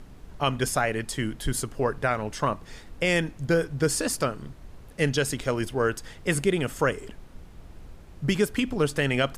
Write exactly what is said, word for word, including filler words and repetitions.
um, decided to to support Donald Trump. And the the system, in Jesse Kelly's words, is getting afraid because people are standing up